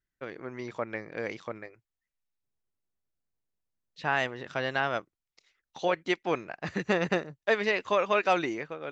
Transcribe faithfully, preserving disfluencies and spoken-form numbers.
เอ้ยมันมีคนหนึ่งเอออีกคนหนึ่งใช่ไม่ใช่เขาจะหน้าแบบโคตรญี่ปุ่นอ่ะเอ้ยไม่ใช่โคตรโคตรเกาหลีโคตร